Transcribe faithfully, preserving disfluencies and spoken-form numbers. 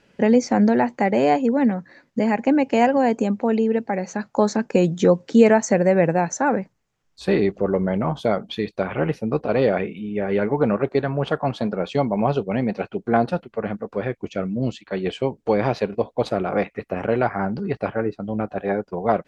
realizando las tareas y bueno, dejar que me quede algo de tiempo libre para esas cosas que yo quiero hacer de verdad, ¿sabes? Sí, por lo menos, o sea, si estás realizando tareas y hay algo que no requiere mucha concentración, vamos a suponer, mientras tú planchas, tú, por ejemplo, puedes escuchar música y eso puedes hacer dos cosas a la vez, te estás relajando y estás realizando una tarea de tu hogar.